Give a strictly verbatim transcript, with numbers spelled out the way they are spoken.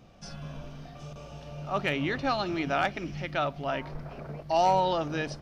Okay, you're telling me that I can pick up, like, all of this